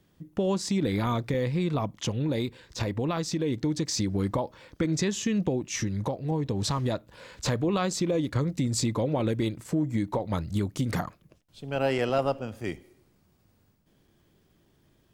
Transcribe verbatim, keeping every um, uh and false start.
波斯尼亞嘅希臘總理齊保拉斯呢亦都即時回國，並且宣布全國哀悼三日。齊保拉斯呢亦喺電視講話裏邊呼籲國民要堅強。